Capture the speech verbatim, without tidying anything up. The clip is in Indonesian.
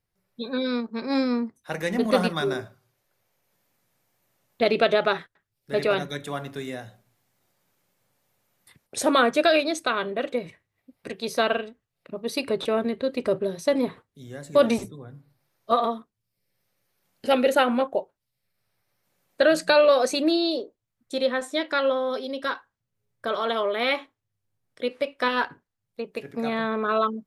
Mm-mm, mm-mm. Harganya Deket murahan mana? itu. Daripada apa? Daripada Gacuan. gacuan itu ya. Sama aja Kak, kayaknya standar deh. Berkisar berapa sih gacuan itu tiga belasan ya? Iya, Oh sekitar di segituan. oh, oh, hampir sama kok. Terus kalau sini ciri khasnya kalau ini Kak, kalau oleh-oleh keripik Kak, Keripik keripiknya apa? Malang.